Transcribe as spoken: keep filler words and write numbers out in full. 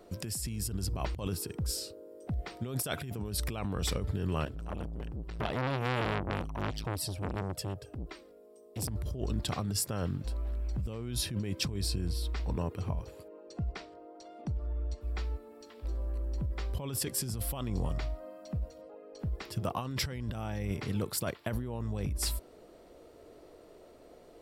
this season is about politics. Not exactly the most glamorous opening line, I'll admit. But in a year where our choices were limited, it's important to understand those who made choices on our behalf. Politics is a funny one. To the untrained eye, it looks like everyone waits